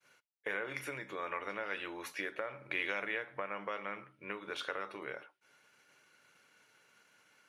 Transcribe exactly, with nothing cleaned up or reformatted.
Erabiltzen ditudan ordenagailu guztietan gehigarriak banan-banan neuk deskargatu behar.